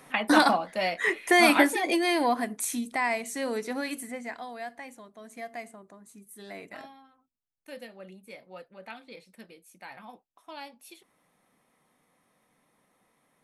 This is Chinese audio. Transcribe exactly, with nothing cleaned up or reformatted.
还早，对，嗯，对，可而且是因为我很期待，所以我就会一直在想，哦，我要带什么东西，要带什么东西之类的。啊，对对，我理解，我我当时也是特别期待，然后后来其实